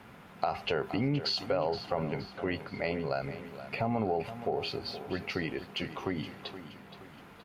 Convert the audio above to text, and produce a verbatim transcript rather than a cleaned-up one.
After being expelled from the Greek mainland, Commonwealth forces retreated to Crete.